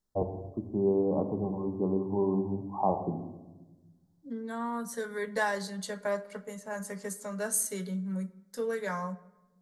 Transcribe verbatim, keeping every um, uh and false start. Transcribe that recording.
É porque a tecnologia ela evolui muito rápido. Nossa, é verdade. Não tinha parado pra pensar nessa questão da Siri. Muito legal.